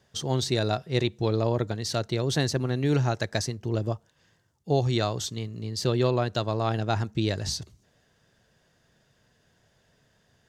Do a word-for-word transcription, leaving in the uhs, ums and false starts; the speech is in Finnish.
on siellä eri puolilla organisaatio. Usein semmoinen ylhäältä käsin tuleva ohjaus, niin, niin se on jollain tavalla aina vähän pielessä.